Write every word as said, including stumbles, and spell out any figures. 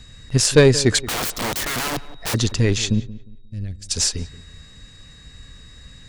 His face expressed agitation and ecstasy.